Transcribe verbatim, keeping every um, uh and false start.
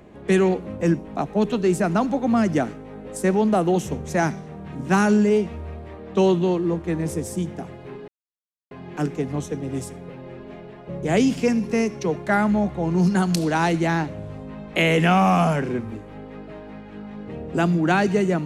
Pero el apóstol te dice, anda un poco más allá, sé bondadoso, o sea, dale todo lo que necesita al que no se merece. Y ahí, gente, chocamos con una muralla enorme. La muralla llamada